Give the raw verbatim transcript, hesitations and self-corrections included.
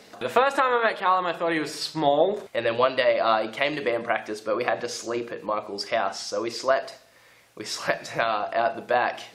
The first time I met Callum, I thought he was small. And then one day uh, he came to band practice, but we had to sleep at Michael's house. So we slept, we slept uh, out the back